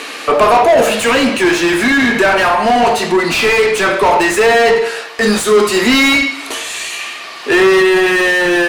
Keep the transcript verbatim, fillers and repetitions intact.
Euh, par rapport au featuring que j'ai vu dernièrement, Thibaut InShape, James Cordez, Enzo T V, et